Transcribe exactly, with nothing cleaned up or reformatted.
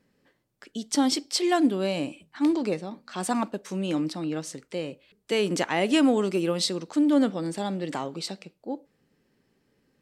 그 이천십칠 년도에 한국에서 가상화폐 붐이 엄청 일었을 때 그때 이제 알게 모르게 이런 식으로 큰 돈을 버는 사람들이 나오기 시작했고